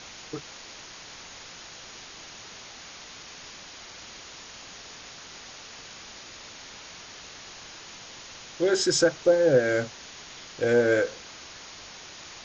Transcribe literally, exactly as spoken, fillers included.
Oui, c'est certain. euh, euh,